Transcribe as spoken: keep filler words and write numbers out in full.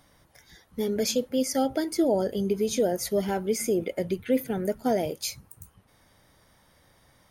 Membership is open to all individuals who have received a degree from the college.